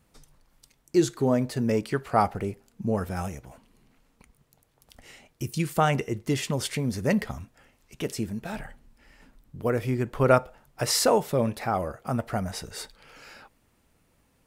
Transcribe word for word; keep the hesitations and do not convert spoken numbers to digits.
is going to make your property more valuable. If you find additional streams of income, it gets even better. What if you could put up a cell phone tower on the premises?